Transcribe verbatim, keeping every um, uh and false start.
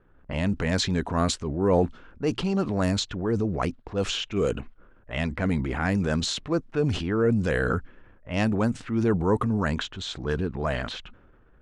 And passing across the world, they came at last to where the white cliff stood, and coming behind them split them here and there, and went through their broken ranks to Slid at last.